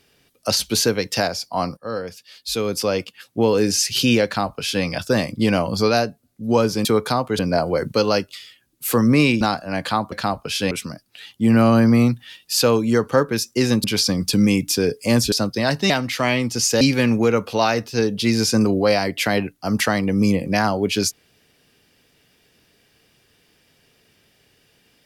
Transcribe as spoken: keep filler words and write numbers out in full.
a specific task on Earth. So it's like, well, is he accomplishing a thing? You know, so that wasn't to accomplish in that way. But like, for me, not an accomplishment. You know what I mean? So your purpose isn't interesting to me to answer something. I think I'm trying to say even would apply to Jesus in the way I tried. I'm trying to mean it now, which is